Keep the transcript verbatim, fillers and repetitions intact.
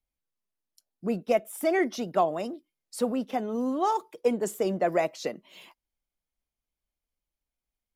We get synergy going so we can look in the same direction.